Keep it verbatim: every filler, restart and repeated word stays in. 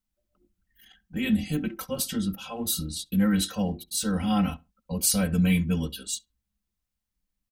They inhabit clusters of houses in areas called "serhana" outside the main villages.